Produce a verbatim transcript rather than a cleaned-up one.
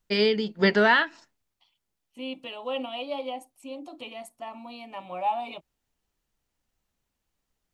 Eric, ¿verdad? Sí, pero bueno, ella ya siento que ya está muy enamorada y